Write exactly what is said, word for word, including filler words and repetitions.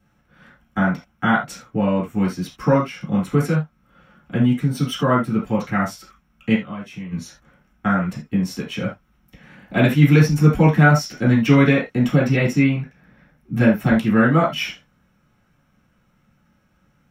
and at Wild Voices Proj on Twitter, and you can subscribe to the podcast in iTunes and in Stitcher. And if you've listened to the podcast and enjoyed it in twenty eighteen, then thank you very much.